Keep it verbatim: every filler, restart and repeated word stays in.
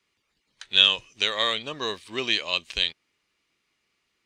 Now, there are a number of really odd things